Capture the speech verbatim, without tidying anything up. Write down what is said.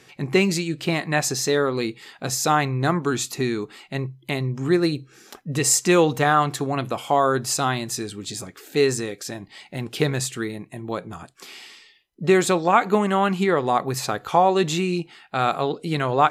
and things that you can't necessarily assign numbers to and, and really distill down to one of the hard sciences, which is like physics and, and chemistry and, and whatnot. There's a lot going on here, a lot with psychology, uh, you know, a lot